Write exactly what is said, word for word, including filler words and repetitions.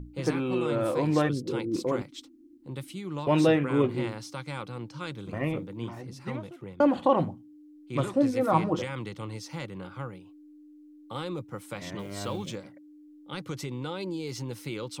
His aquiline face was tight stretched, and a few locks of brown hair stuck out untidily from beneath his helmet rim. He looked as if he had jammed it on his head in a hurry. I'm a professional soldier. I put in nine years in the field so